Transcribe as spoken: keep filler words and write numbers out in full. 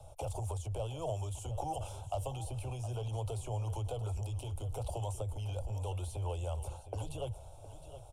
quatre fois supérieur en mode secours afin de sécuriser l'alimentation en eau potable des quelques quatre-vingt-cinq mille nord-de-sévriens. Le directeur